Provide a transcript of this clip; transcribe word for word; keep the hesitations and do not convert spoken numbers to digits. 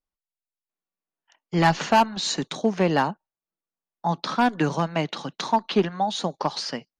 La femme se trouvait là, en train de remettre tranquillement son corset.